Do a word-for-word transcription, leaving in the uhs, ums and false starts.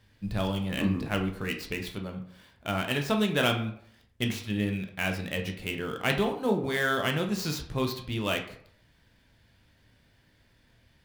telling and, and mm-hmm. how do we create space for them. Uh, and it's something that I'm interested in as an educator. I don't know where, I know this is supposed to be like,